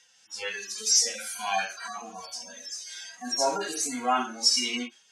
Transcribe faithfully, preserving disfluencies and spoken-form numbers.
So it's a set of five current alternators. And so I'll let this thing run and we'll see